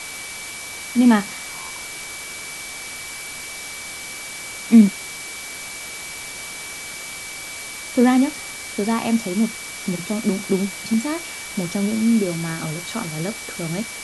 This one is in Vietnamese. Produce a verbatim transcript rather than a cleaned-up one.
Nhưng mà ừm. Thực ra nhá, thực ra em thấy một một trong đúng đúng, chính xác, một trong những điều mà ở lớp chọn và lớp thường ấy